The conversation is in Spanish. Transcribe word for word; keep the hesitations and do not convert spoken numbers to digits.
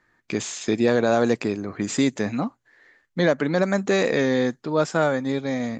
que sería agradable que los visites, ¿no? Mira, primeramente eh, tú vas a venir eh,